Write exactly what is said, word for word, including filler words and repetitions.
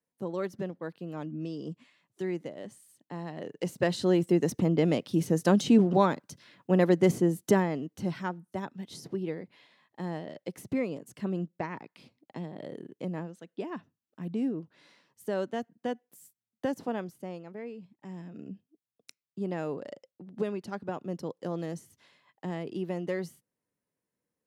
the Lord's been working on me through this, uh, especially through this pandemic. He says, don't you want, whenever this is done, to have that much sweeter uh, experience coming back? Uh, and I was like, yeah, I do. So that that's that's what I'm saying. I'm very, um, you know, when we talk about mental illness, uh, even there's